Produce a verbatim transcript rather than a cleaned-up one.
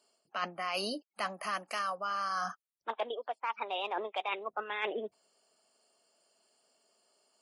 ปานใดดังทานกล่าวว่ามันก็มีอุปสรรคหั่นแหละเนาะนึงก็ด้านงบประมาณอีก